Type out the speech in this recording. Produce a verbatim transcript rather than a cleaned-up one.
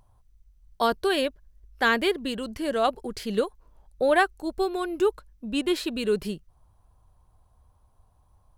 অতএব তাঁদের বিরুদ্ধে রব উঠিল, ওঁরা কূপমণ্ডূক বিদেশীবিরোধী